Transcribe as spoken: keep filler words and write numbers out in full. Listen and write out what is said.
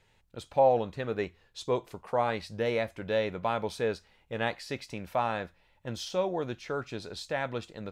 As Paul and Timothy spoke for Christ day after day, the Bible says in Acts sixteen five, "And so were the churches established in the